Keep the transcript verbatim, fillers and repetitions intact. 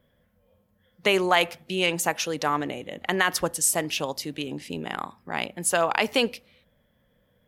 they like being sexually dominated. And that's what's essential to being female, right? And so I think